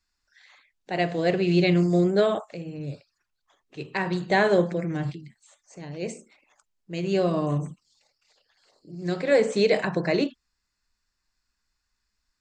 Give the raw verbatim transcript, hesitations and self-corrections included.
para poder vivir en un mundo eh, que, habitado por máquinas. O sea, es medio, no quiero decir apocalíptico.